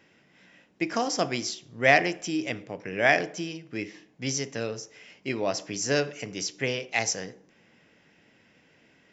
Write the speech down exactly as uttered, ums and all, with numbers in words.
Because of its rarity and popularity with visitors, it was preserved and displayed as a